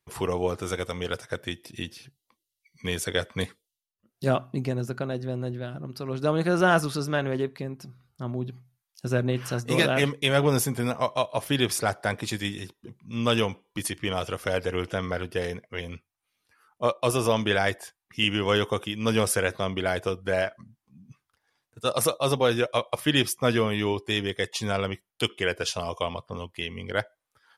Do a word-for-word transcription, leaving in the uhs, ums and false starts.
fura volt ezeket a méreteket így, így nézegetni. Ja, igen, ezek a negyven negyvenhárom colos, de mondjuk az Asus az menő egyébként amúgy ezernégyszáz dollár. Igen, én, én megmondom szintén, a, a, a Philips láttán kicsit így egy nagyon pici pillanatra felderültem, mert ugye én, én az az Ambilight hívő vagyok, aki nagyon szeret Ambilightot, de az, az a baj, hogy a, a Philips nagyon jó tévéket csinál, amik tökéletesen alkalmatlanok gamingre.